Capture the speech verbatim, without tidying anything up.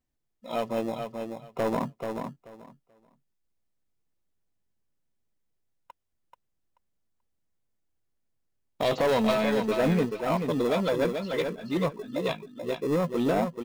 اه طبعا طبعا طبعا طبعا طبعا طبعا. اه طبعا، ما كانت بتغني بتغني بتغني الأغاني الأغاني القديمة كلها، يعني الأغاني القديمة كلها